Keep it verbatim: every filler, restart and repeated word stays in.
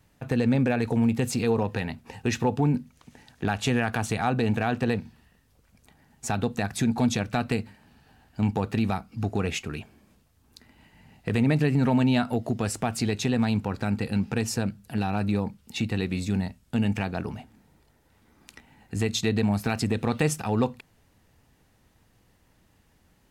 statele membre ale Comunității Europene. Își propun, la cererea Casei Albe, între altele, să adopte acțiuni concertate împotriva Bucureștiului. Evenimentele din România ocupă spațiile cele mai importante în presă, la radio și televiziune în întreaga lume. Zeci de demonstrații de protest au loc